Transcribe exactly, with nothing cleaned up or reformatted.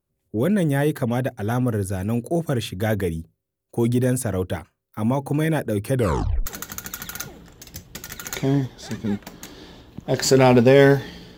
Wannan ya yi kama da alamar zanen ƙofar shiga gari ko gidan sarauta, amma kuma yana ɗauke da Okay, so I can exit out of there.